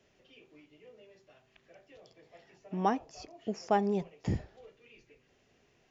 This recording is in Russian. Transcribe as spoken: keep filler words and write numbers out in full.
мать уфанет